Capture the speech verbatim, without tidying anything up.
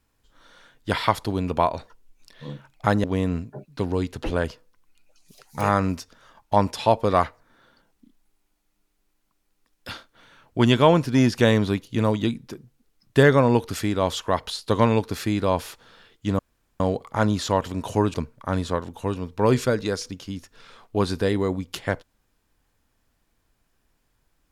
you have to win the battle, and you win the right to play. And on top of that, when you go into these games, like, you know, you they're going to look to feed off scraps. They're going to look to feed off, you know, you know, any sort of encouragement, any sort of encouragement. But I felt yesterday, Keith, was a day where we kept